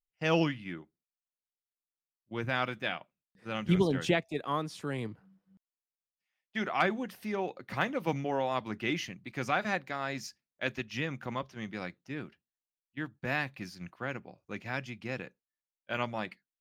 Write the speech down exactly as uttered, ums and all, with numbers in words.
tell you without a doubt that I'm doing He will inject it on stream. Dude, I would feel kind of a moral obligation because I've had guys at the gym come up to me and be like, dude, your back is incredible. Like, how'd you get it? And I'm like,